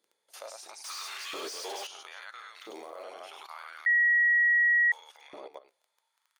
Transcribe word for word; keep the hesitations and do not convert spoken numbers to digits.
Was hast du? Werke, Romane, Mann.